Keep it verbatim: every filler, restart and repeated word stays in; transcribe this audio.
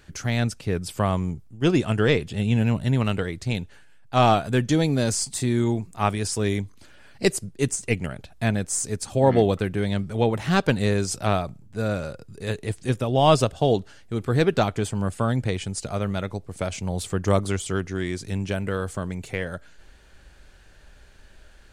trans kids from really underage, and you know, anyone under eighteen. Uh, they're doing this to, obviously, it's it's ignorant and it's it's horrible mm-hmm. what they're doing. And what would happen is uh, the if if the laws uphold, it would prohibit doctors from referring patients to other medical professionals for drugs or surgeries in gender affirming care.